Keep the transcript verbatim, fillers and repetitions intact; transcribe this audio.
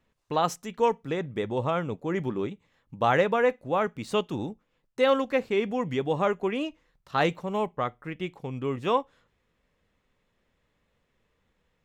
প্লাষ্টিকৰ প্লেট ব্যৱহাৰ নকৰিবলৈ বাৰে বাৰে কোৱাৰ পিছতো তেওঁলোকে সেইবোৰ ব্যৱহাৰ কৰি ঠাইখনৰ প্ৰাকৃতিক সৌন্দৰ্য